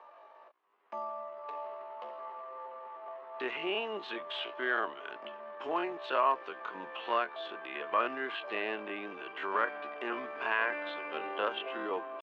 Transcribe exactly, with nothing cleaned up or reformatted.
The Haynes experiment points out the complexity of understanding the direct impacts of industrial